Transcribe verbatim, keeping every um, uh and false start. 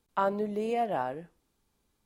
annullerar